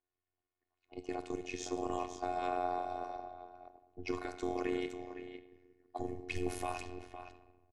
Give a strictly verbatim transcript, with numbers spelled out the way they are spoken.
nei tiratori ci sono uh, giocatori con più fatti